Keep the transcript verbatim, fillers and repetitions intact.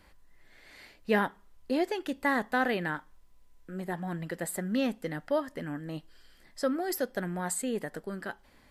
Ja, ja jotenkin tämä tarina, mitä mä oon niin tässä miettinyt ja pohtinut, niin se on muistuttanut mua siitä, että kuinka